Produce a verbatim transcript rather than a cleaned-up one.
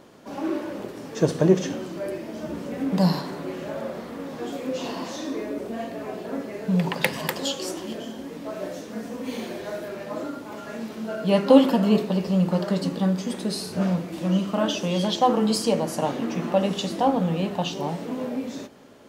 Сейчас полегче? Да. Мокрые ладошки стоят. Я только дверь в поликлинику открыть, и прям чувствую, ну, прям нехорошо. Я зашла, вроде села сразу, чуть полегче стало, но я и пошла.